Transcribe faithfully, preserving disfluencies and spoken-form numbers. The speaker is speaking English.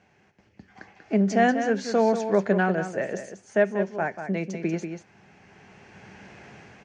In terms of source rock analysis, several facts need to be